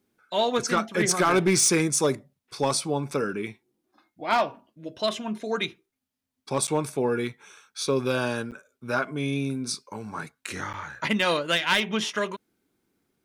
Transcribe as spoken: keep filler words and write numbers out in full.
All within three hundred. It's got to be Saints like plus one thirty. Wow. Well, plus one forty. Plus one forty. So then that means, oh my God. I know. Like I was struggling.